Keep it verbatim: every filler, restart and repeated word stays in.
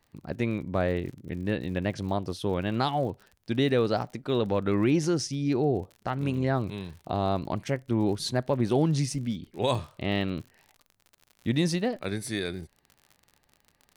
I think by in the, in the next month or so. And then now, today there was an article about the Razer C E O, Tan mm, Meng Liang, mm. um, on track to snap up his own G C B. Wow. And you didn't see that? I didn't see it. I didn't.